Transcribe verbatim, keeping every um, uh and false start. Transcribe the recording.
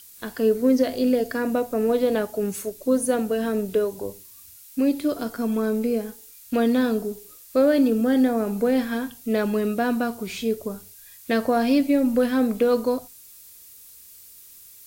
akaivunja ile kamba pamoja na kumfukuza mbweha mdogo. Mwitu akamwambia, "Mwanangu, wewe ni mwana wa mbweha na mwembamba kushikwa." Na kwa hivyo mbweha mdogo